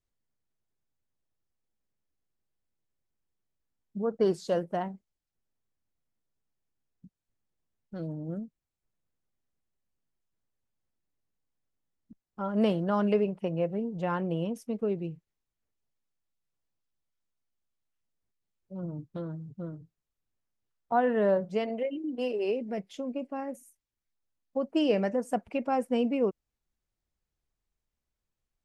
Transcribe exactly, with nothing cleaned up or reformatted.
वो तेज चलता है। हम्म। आ, नहीं, नॉन लिविंग थिंग है भाई, जान नहीं है इसमें कोई भी। हम्म हम्म हम्म। और जनरली ये बच्चों के पास होती है, मतलब सबके पास नहीं भी होती।